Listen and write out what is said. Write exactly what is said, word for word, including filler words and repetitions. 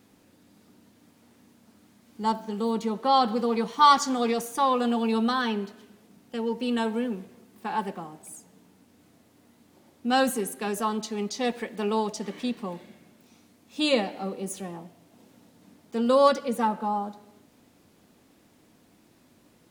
Love the Lord your God with all your heart and all your soul and all your mind. There will be no room for other gods. Moses goes on to interpret the law to the people. Hear, O Israel, the Lord is our God.